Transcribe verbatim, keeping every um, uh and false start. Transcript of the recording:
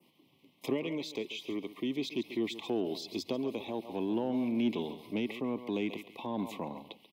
Threading the stitch through the previously pierced holes is done with the help of a long needle made from a blade of palm frond.